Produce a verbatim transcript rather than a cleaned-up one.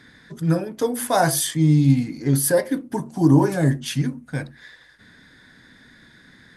Não tão fácil. E eu, será que ele procurou em artigo, cara?